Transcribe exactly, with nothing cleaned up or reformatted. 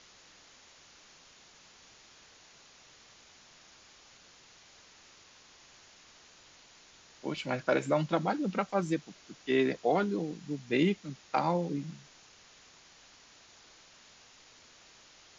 Poxa, mas parece dar um trabalho para fazer, pô, porque óleo do bacon e tal, e